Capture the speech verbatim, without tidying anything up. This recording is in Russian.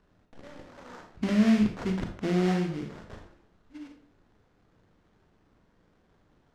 мультик поезд.